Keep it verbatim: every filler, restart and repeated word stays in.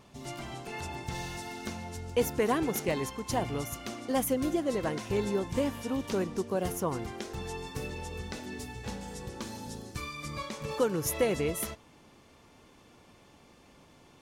Esperamos que al escucharlos, la semilla del Evangelio dé fruto en tu corazón. Con ustedes,